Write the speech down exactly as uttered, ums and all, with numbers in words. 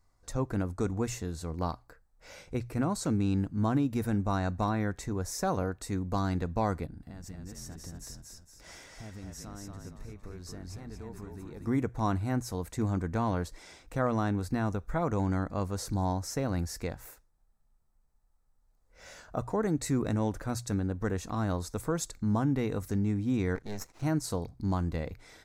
token of good wishes or luck. It can also mean money given by a buyer to a seller to bind a bargain, as in this sentence. Having signed the papers and handed over the agreed-upon hansel of two hundred dollars, Caroline was now the proud owner of a small sailing skiff. According to an old custom in the British Isles, the first Monday of the new year is Hansel Monday,